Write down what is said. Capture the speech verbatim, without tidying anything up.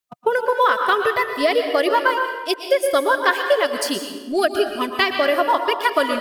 ଆପଣଙ୍କୁ ମୋ ଆକାଉଣ୍ଟଟା ତିଆରି କରିବା ପାଇଁ ଏତେ ସମୟ କାହିଁକି ଲାଗୁଛି? ମୁଁ ଏଠି ଘଣ୍ଟାଏ ପରେ ହବ ଅପେକ୍ଷା କଲିଣି।